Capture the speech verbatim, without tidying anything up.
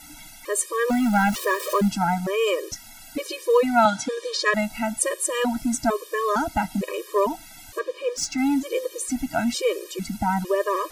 has finally arrived back on dry land. fifty-four-year-old Timothy Shattuck had set sail with his dog Bella back in April, but became stranded in the Pacific Ocean due to bad weather